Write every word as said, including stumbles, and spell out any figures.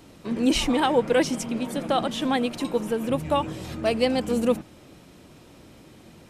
Nieśmiało prosić kibiców to o trzymanie kciuków za Zdrówko, bo jak wiemy to Zdrówko